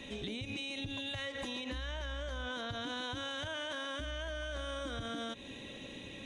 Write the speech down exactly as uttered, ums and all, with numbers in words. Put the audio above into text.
لملتنا